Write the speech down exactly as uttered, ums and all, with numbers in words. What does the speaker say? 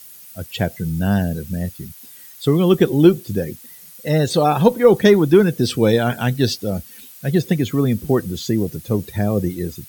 uh, chapter nine of Matthew. So we're going to look at Luke today. And so I hope you're okay with doing it this way. I, I just uh, I just think it's really important to see what the totality is, the